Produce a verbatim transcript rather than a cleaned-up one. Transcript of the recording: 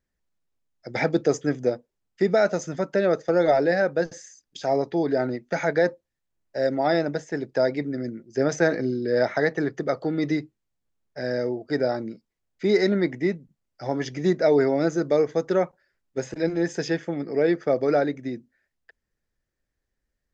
بحب التصنيف ده. في بقى تصنيفات تانية بتفرج عليها بس مش على طول، يعني في حاجات آه، معينة بس اللي بتعجبني منه، زي مثلا الحاجات اللي بتبقى كوميدي آه، وكده يعني. في انمي جديد، هو مش جديد قوي، هو نازل بقاله فترة، بس لأني لسه شايفه من قريب فبقول عليه جديد.